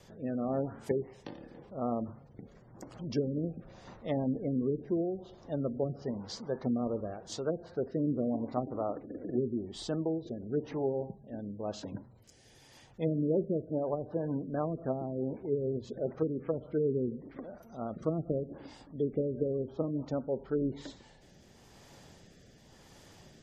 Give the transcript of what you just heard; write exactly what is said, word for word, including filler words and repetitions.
in our faith um, journey, and in rituals and the blessings that come out of that. So that's the themes I want to talk about with you: symbols and ritual and blessing. In the Old Testament lesson, Malachi is a pretty frustrated uh, prophet because there were some temple priests